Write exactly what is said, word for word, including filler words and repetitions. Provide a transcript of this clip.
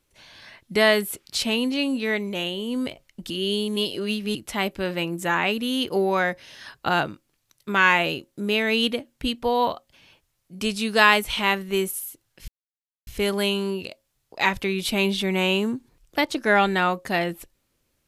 Does changing your name give any type of anxiety? Or um, my married people, did you guys have this feeling after you changed your name? Let your girl know, because